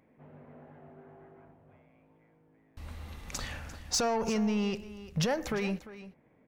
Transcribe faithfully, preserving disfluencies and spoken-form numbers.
So in the Gen three